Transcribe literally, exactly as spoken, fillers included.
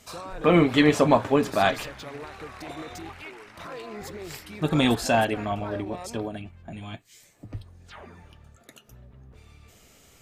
Boom, give me some of my points back. Look at me all sad even though I'm already still winning anyway.